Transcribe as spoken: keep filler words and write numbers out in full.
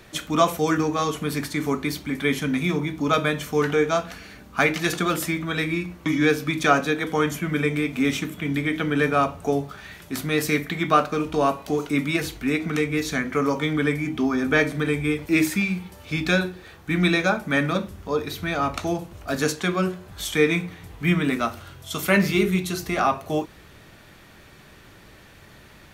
पूरा फोल्ड होगा, उसमें सिक्सटी फोर्टी स्प्लिट रेशियो नहीं होगी, पूरा बेंच फोल्ड होएगा। हाइट एडजस्टेबल सीट मिलेगी, यूएसबी चार्जर के पॉइंट्स भी मिलेंगे, गियर शिफ्ट इंडिकेटर मिलेगा आपको। इसमें सेफ्टी की बात करूँ तो आपको एबीएस ब्रेक मिलेंगे, सेंट्रल लॉकिंग मिलेगी, दो एयरबैग्स मिलेंगे, एसी हीटर भी मिलेगा मैनुअल, और इसमें आपको एडजस्टेबल स्टीयरिंग भी मिलेगा। सो फ्रेंड्स, ये फीचर्स थे आपको